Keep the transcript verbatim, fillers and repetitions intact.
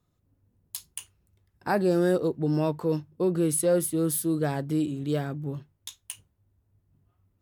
A ga-enwe okpomọkụ, ogo Celsius ga-adị iri abụọ.